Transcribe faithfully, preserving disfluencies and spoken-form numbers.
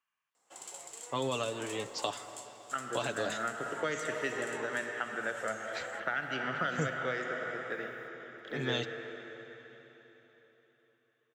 هو الهيدروجين صح. الحمد واحد لله واحد. انا كنت كويس في الفيزياء من زمان الحمد لله ف... فعندي معلومات كويسه في الحته دي. ماشي